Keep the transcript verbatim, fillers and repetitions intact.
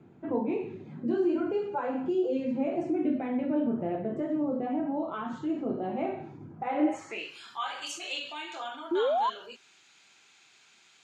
होगी। जो zero to five की एज है इसमें डिपेंडेबल होता है, बच्चा जो होता है वो आश्रित होता है पेरेंट्स पे। और इसमें एक पॉइंट और नोट डाउन कर लोगे